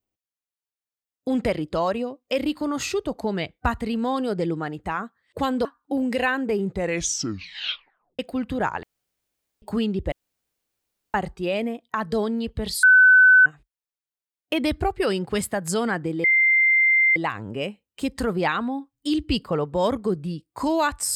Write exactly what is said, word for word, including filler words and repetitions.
Un territorio è riconosciuto come patrimonio dell'umanità quando ha un grande interesse e culturale, quindi appartiene ad ogni persona. Ed è proprio in questa zona delle Langhe che troviamo il piccolo borgo di Coatsolino,